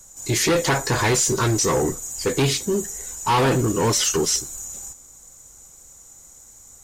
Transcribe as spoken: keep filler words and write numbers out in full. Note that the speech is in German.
Die vier Takte heißen ansaugen, verdichten, arbeiten und ausstoßen.